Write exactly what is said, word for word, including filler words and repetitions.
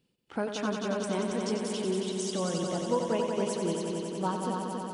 Proton Rose predicts huge story that will break this week. Lots of